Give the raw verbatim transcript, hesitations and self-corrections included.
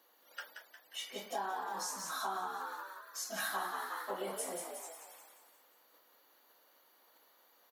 שקטה, שמחה, שמחה, חולצת.